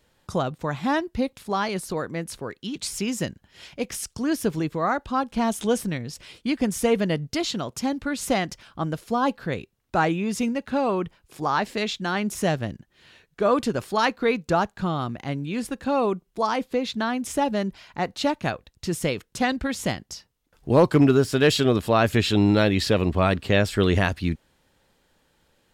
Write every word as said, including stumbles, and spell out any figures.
Club for hand-picked fly assortments for each season. Exclusively for our podcast listeners, you can save an additional ten percent on the Fly Crate by using the code fly fish ninety-seven. Go to the fly crate dot com and use the code fly fish ninety-seven at checkout to save ten percent. Welcome to this edition of the Fly Fishing ninety-seven podcast. Really happy you